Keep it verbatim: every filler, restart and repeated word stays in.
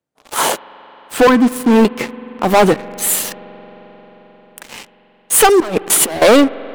for the sake of others. Some might say